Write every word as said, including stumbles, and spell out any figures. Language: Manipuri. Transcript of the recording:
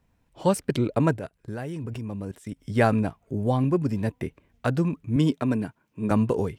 ꯍꯣꯁꯄꯤꯇꯜ ꯑꯃꯗ ꯂꯥꯌꯦꯡꯕꯒꯤ ꯃꯃꯜꯁꯤ ꯌꯥꯝꯅ ꯋꯥꯡꯕꯕꯨꯗꯤ ꯅꯠꯇꯦ ꯑꯗꯨꯝ ꯃꯤ ꯑꯃꯅ ꯉꯝꯕ ꯑꯣꯏ꯫